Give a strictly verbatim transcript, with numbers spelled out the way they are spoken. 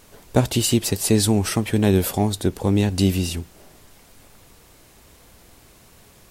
participe cette saison au championnat de France de première division.